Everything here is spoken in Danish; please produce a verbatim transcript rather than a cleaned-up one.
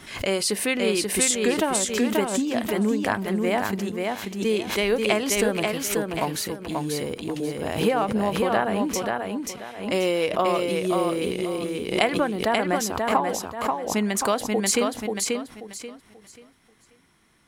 Øh, selvfølgelig, øh, selvfølgelig beskytter, beskytter de værdier, der nu engang vil være, fordi, være, fordi det, det er jo ikke alle steder, man kan få bronze i Europa. Heroppe nordpå, der er der ingenting. Der er der ingenting. Øh, og i, og i Alperne, der er der masser af kobber, men man skal også bruge til.